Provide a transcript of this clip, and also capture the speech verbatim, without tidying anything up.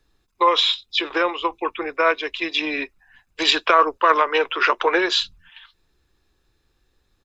Nós tivemos a oportunidade aqui de visitar o parlamento japonês